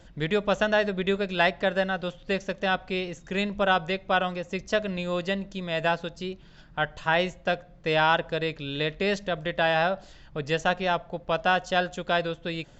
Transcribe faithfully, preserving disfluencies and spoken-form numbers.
Video पसंद आए तो वीडियो को एक लाइक कर देना। दोस्तों देख सकते हैं आपके स्क्रीन पर आप देख पा रहे होंगे शिक्षक नियोजन की मेधा सूची अट्ठाईस तक तैयार कर एक लेटेस्ट अपडेट आया है। और जैसा कि आपको पता चल चुका है दोस्तों, ये